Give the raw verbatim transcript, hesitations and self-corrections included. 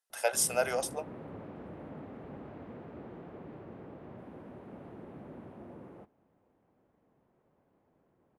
تخيل السيناريو اصلا.